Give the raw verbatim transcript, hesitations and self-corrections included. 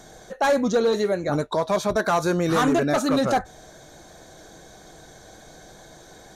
তাই বুঝে লয়ে যাবেন মানে কথার সাথে কাজে মিলিয়ে নেবেন এক কথা